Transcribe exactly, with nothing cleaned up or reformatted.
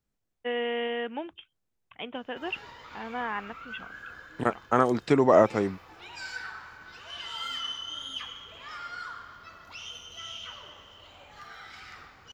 أه ممكن. انت هتقدر؟ انا عن نفسي مش هقدر بصراحة. انا قلت له بقى طيب.